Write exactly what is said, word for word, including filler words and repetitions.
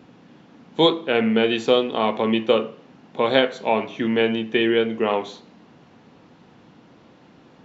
Food and medicine are permitted, perhaps on humanitarian grounds.